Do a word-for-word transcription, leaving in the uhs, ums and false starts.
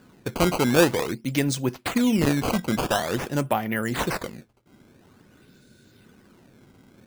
The Contranove begins with two main sequence bars in a binary system.